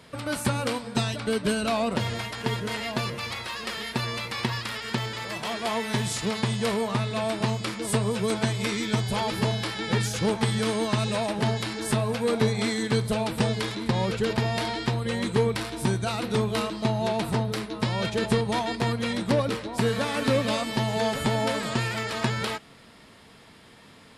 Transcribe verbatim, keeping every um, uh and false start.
به سرم دنگ به دراره حالا عشقمی و علاقم سوال ایل تافم عشقمی و علاقم سوال ایل تافم تا که با منی گل ز درد و غم معافم تا که تو با منی گل ز درد و غم معافم